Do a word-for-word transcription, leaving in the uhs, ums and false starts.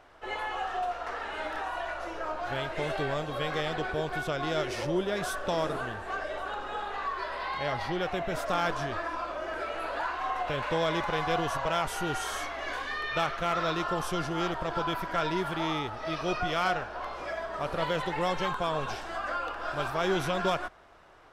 Vem pontuando, vem ganhando pontos ali a Júlia Storm. É a Júlia Tempestade. Tentou ali prender os braços da Carla ali com o seu joelho para poder ficar livre e, e golpear através do ground and pound. Mas vai usando a